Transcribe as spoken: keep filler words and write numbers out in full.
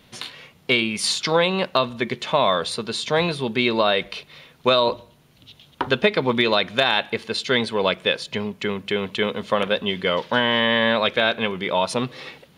a string of the guitar. So the strings will be like, well, the pickup would be like that if the strings were like this, doom, doom, doom, doom, in front of it, and you go like that, and it would be awesome.